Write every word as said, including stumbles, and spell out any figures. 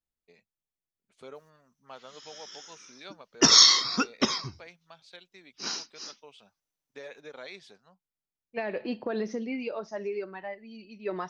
eh, fueron matando poco a poco su idioma, pero eh, es un país más celta y vikingo que otra cosa, de, de raíces, ¿no? Claro, ¿y cuál es el idioma? O sea, el idioma era i- idioma